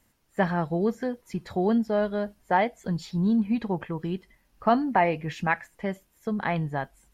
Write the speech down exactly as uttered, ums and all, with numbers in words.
Saccharose, Zitronensäure, Salz und Chininhydrochlorid kommen bei Geschmackstests zum Einsatz.